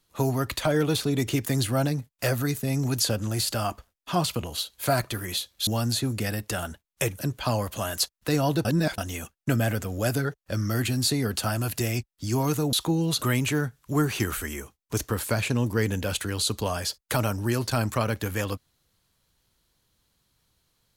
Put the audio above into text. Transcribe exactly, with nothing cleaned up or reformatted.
who work tirelessly to keep things running, everything would suddenly stop. Hospitals, factories, ones who get it done. And power plants, they all depend on you. No matter the weather, emergency, or time of day, you're the schools. Grainger, we're here for you. With professional-grade industrial supplies, count on real-time product availability.